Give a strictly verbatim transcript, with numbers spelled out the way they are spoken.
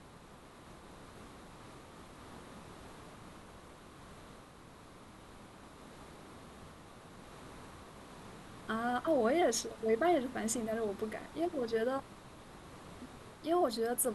啊啊，我也是，我一般也是反省，但是我不改，因为我觉得，因为我觉得怎